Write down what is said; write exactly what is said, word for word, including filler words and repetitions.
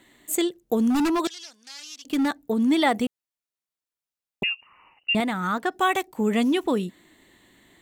ഒന്നിനു മുകളിൽ ഒന്നായിരിക്കുന്ന ഒന്നിലധികം ഞാൻ ആകപ്പാടെ കുഴഞ്ഞുപോയി.